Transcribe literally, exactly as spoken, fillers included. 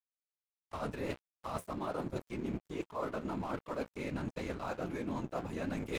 ಆದ್ರೆ ಆ ಸಮಾರಂಭಕ್ಕೆ ನಿಮ್ ಕೇಕ್ ಆರ್ಡರ್ನ ಮಾಡ್ಕೊಡಕ್ಕೆ ನನ್ ಕೈಯಲ್ಲಿ ಆಗಲ್ವೇನೋ ಅಂತ ಭಯ ನಂಗೆ.